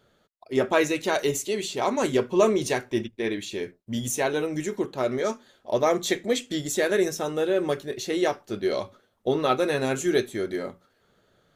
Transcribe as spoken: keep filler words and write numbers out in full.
Yapay zeka eski bir şey ama yapılamayacak dedikleri bir şey. Bilgisayarların gücü kurtarmıyor. Adam çıkmış bilgisayarlar insanları makine şey yaptı diyor. Onlardan enerji üretiyor diyor.